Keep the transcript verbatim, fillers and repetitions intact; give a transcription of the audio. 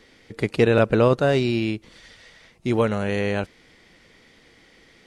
que quiere la pelota y, y bueno, eh,